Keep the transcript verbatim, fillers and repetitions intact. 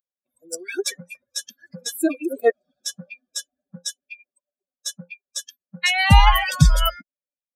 on the road. So easy.